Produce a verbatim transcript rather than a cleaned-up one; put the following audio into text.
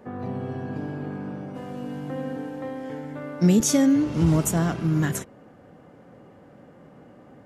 Mädchen, Mutter, Matriarch.